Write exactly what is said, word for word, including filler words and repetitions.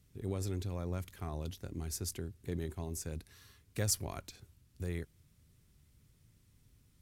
It wasn't until I left college that my sister gave me a call and said, guess what? They